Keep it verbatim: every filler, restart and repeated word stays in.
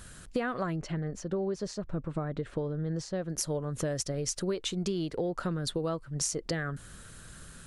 The outlying tenants had always a supper provided for them in the servants' hall on Thursdays, to which, indeed, all comers were welcome to sit down.